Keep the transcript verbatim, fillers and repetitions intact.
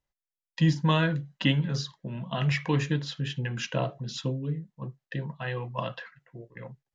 Diesmal ging es um Ansprüche zwischen dem Staat Missouri und dem Iowa-Territorium.